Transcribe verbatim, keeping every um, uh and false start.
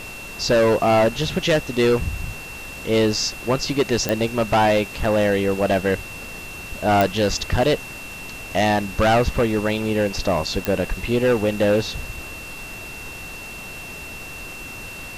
So uh, just what you have to do is, once you get this Enigma by Kaleri or whatever, uh, just cut it and browse for your rain meter install. So go to Computer, Windows,